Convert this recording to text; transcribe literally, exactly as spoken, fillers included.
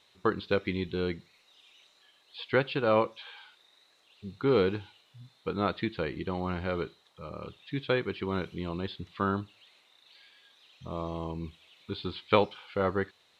important step. You need to stretch it out good, but not too tight. You don't want to have it uh, too tight, but you want it, you know, nice and firm. Um, this is felt fabric.